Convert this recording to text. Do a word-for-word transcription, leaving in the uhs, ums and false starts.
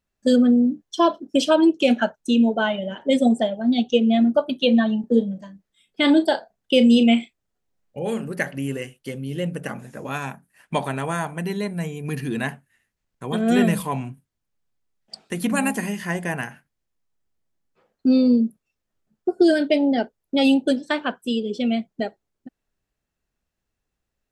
คือมันชอบคือชอบเล่นเกม พับจี Mobile อยู่แล้วเลยสงสัยว่าเนี่ยเกมเนี้ยมันก็เป็นเกมแนวยิงปืนเหมือนกันแทนรู้จักเกมนี้ไหมโอ้รู้จักดีเลยเกมนี้เล่นประจำเลยแต่ว่าบอกกันนะว่าไม่ได้เล่นในมือถือนะแต่อ่ว่าเล่นในคอามแต่คิดว่าน่าจะคล้ายๆกันอ่ะอืมก็คือมันเป็นแบบแนวยิงปืนคล้ายๆ พับจี เลยใช่ไหมแบบ